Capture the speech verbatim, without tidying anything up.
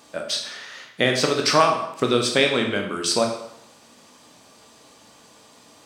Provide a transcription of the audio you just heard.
and some of the trauma for those family members. Like